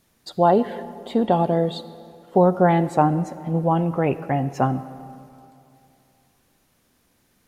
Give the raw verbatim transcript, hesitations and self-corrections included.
his wife, two daughters, four grandsons, and one great-grandson.